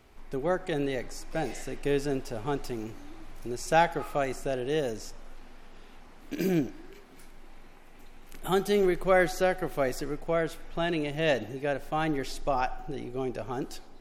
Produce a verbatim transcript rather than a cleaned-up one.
The work and the expense that goes into hunting and the sacrifice that it is. Hunting requires sacrifice. It requires planning ahead. You got to find your spot that you're going to hunt.